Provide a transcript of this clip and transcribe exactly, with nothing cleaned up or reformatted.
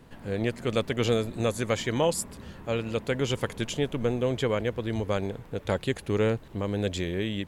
Nie tylko dlatego, że nazywa się most, ale dlatego, że faktycznie tu będą działania podejmowane takie, które mamy nadzieję i